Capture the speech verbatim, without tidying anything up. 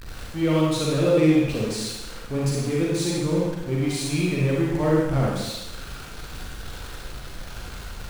beyond some elevated place, whence a given signal may be seen in every part of Paris.